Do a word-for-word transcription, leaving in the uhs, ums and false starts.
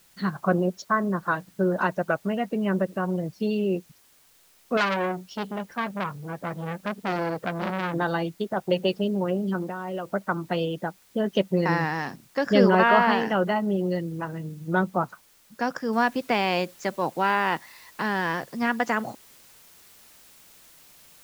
หาคอนเน็กชันนะคะ คืออาจจะแบบไม่ได้เป็นงานประจำอย่างที่เราคิดและคาดหวังนะตอนเนี้ยก็คือตอนนี้งานอะไรที่แบบเล็กๆน้อยๆยังทำได้เราก็ทำไปแบบเพื่อเก็บเงิอ่านก็อคืย่างอน้อยว่าก็ให้เราได้มีเงินอะไรอย่างนี้มากกว่าค่ะก็คือว่าพี่แต่จะบอกว่าอ่างานประจำ